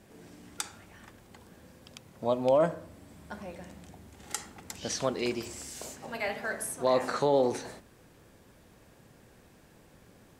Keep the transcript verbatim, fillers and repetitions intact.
Oh my god. Want more? Okay, go ahead. That's one eighty. Oh my god, it hurts. While okay. cold.